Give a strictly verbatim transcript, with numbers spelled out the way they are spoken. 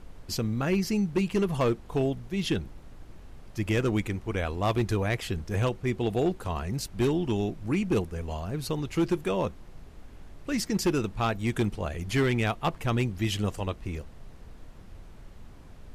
this amazing beacon of hope called Vision. Together we can put our love into action to help people of all kinds build or rebuild their lives on the truth of God. Please consider the part you can play during our upcoming Vision-a-thon appeal.